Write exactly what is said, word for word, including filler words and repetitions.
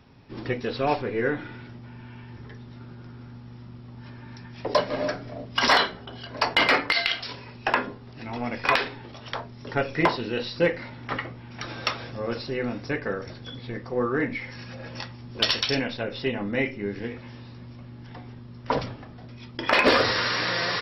Take this off of here. And I want to cut, cut pieces this thick, or it's even thicker, see a quarter inch. That's the thinnest I've seen them make usually.